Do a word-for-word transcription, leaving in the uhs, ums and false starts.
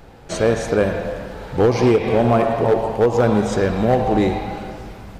Sestre Božije pozajmice mogli